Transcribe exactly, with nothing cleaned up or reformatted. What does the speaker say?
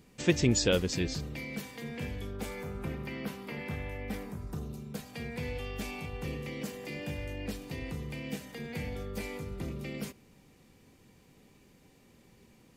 Fitting services.